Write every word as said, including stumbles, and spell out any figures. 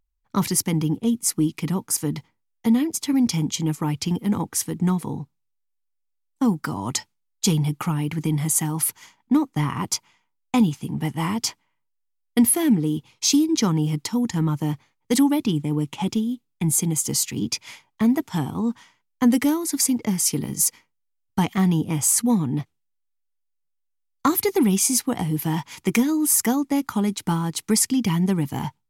after spending Eights Week at Oxford, announced her intention of writing an Oxford novel. "Oh God," Jane had cried within herself, "not that. Anything but that." And firmly she and Johnny had told her mother that already there were Keddy and Sinister Street and The Pearl and The Girls of Saint Ursula's by Annie S. Swan. After the races were over, the girls sculled their college barge briskly down the river,